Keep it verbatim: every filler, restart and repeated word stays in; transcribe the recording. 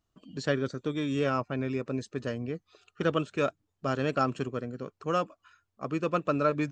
Decide कर सकते हो कि ये हाँ फाइनली अपन इस पे जाएंगे, फिर अपन उसके बारे में काम शुरू करेंगे। तो थोड़ा अभी तो अपन पंद्रह बीस